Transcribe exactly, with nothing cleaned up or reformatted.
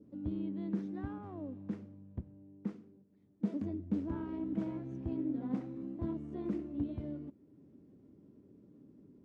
Die sind schlau. Wir sind die Weinbergskinder, das sind wir.